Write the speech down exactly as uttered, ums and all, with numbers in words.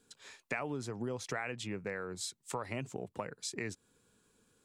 That was a real strategy of theirs for a handful of players, is